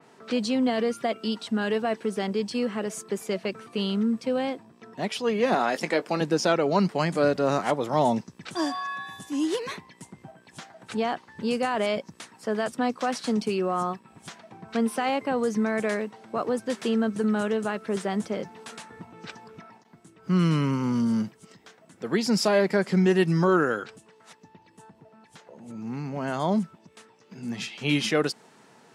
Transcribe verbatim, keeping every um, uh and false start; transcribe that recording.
Did you notice that each motive I presented to you had a specific theme to it? Actually, yeah, I think I pointed this out at one point, but uh, I was wrong. A theme? Yep, you got it. So that's my question to you all. When Sayaka was murdered, what was the theme of the motive I presented? Hmm... The reason Sayaka committed murder... Well... He showed us...